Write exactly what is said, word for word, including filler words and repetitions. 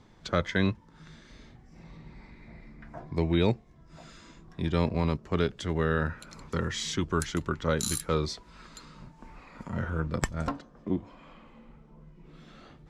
touching the wheel. You don't want to put it to where they're super, super tight, because I heard that that, ooh,